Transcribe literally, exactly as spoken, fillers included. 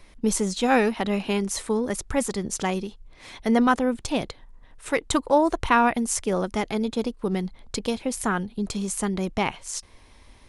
Missus Joe had her hands full as President's lady and the mother of Ted, for it took all the power and skill of that energetic woman to get her son into his Sunday best.